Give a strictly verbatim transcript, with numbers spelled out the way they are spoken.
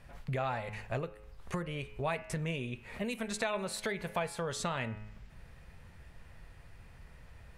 guy. I look pretty white to me. And even just out on the street, if I saw a sign,